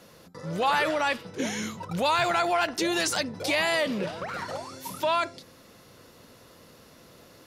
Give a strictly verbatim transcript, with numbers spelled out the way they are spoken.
Why would I... Why would I want to do this again? Fuck